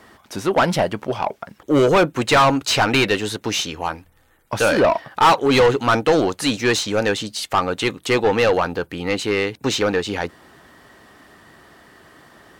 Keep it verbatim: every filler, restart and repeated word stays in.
只是玩起来就不好玩。我会比较强烈的就是不喜欢。哦，是哦。啊，我有蛮多我自己觉得喜欢的游戏，反而结结果没有玩的比那些不喜欢的游戏还。